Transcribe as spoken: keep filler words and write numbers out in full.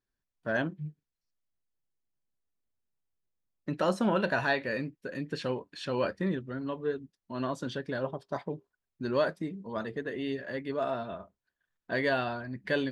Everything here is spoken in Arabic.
فاهم. انت اصلا اقول لك على حاجه، انت انت شو... شوقتني لابراهيم الابيض، وانا اصلا شكلي هروح افتحه دلوقتي، وبعد كده ايه اجي بقى، اجي نتكلم